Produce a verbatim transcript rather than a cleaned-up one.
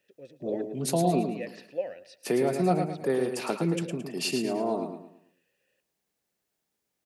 어 우선 제가 생각할 때 자금이 쪼끔 되시면